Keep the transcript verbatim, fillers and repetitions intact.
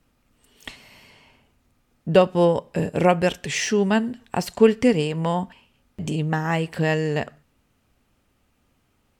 Dopo eh, Robert Schumann ascolteremo di Michael